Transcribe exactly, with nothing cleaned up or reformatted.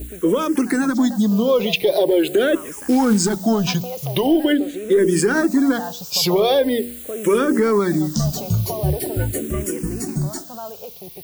Вам только надо будет немножечко обождать, он закончит дубль и обязательно с вами поговорит.